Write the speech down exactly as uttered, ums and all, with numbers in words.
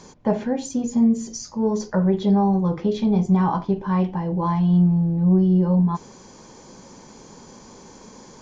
The First Seasons School's original location is now occupied by Wainuiomata.